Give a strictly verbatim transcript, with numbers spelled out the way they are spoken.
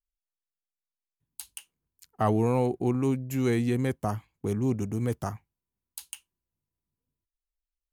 Àwòrán olójú ẹyẹ mẹ́ta pẹ̀lú òdòdó mẹ́ta.